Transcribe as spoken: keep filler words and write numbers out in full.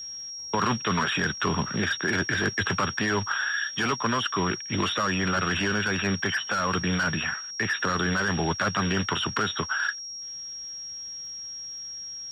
corrupto, no es cierto, este, este, este partido, yo lo conozco, y Gustavo, y en las regiones hay gente extraordinaria, extraordinaria, en Bogotá también, por supuesto.